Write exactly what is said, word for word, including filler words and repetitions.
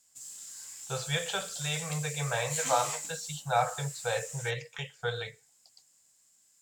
Das Wirtschaftsleben in der Gemeinde wandelte sich nach dem Zweiten Weltkrieg völlig.